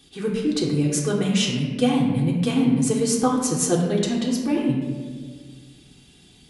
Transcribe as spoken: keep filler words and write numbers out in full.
He repeated the exclamation again and again, as if his thoughts had suddenly turned his brain.